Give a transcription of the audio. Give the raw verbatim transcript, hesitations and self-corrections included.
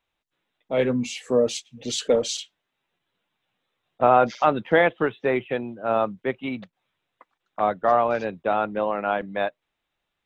items for us to discuss? Uh, on the transfer station, uh, Vicki uh, Garland and Don Miller and I met